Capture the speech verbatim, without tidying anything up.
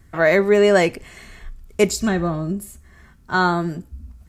It really like itched my bones. Um,